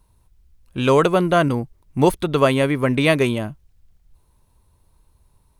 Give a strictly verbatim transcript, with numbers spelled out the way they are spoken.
ਲੋੜਵੰਦਾਂ ਨੂੰ ਮੁਫ਼ਤ ਦਵਾਈਆਂ ਵੀ ਵੰਡੀਆਂ ਗਈਆਂ।